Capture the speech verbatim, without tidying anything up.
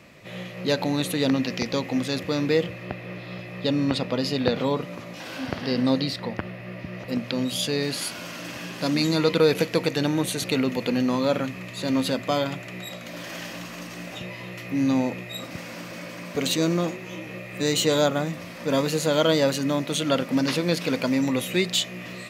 Ya con esto ya nos detectó, como ustedes pueden ver, ya no nos aparece el error de no disco. Entonces también el otro defecto que tenemos es que los botones no agarran, o sea, no se apaga. No presiono y ahí se agarra, ¿eh? Pero a veces agarra y a veces no. Entonces la recomendación es que le cambiemos los switch